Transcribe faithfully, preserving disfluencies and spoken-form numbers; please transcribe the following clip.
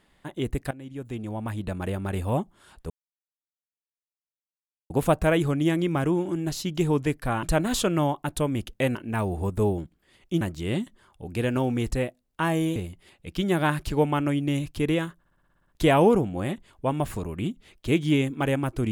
ĩtĩkanĩirio thĩinĩ wa mahinda marĩa marĩ ho. Gũbatara ihonia ng'imaru na cingĩhũthĩka International Atomic Energy na ũhũthũ. Energy ũngĩre no umĩte I A E A ikinyaga kĩgomano-inĩ kĩrĩa kĩa ũrũmwe wa mabũrũri kĩgiĩ marĩa matũrigicĩirie